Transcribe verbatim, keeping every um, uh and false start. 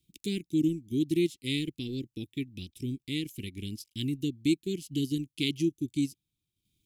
उपकार करून Godrej air power pocket bathroom air fragrance आनी the bakers dozen cashew cookies